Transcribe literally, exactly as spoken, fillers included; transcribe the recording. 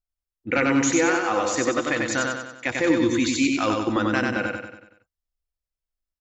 Renunciar a la seva defensa que feu d'ofici al comandant d'artilleria.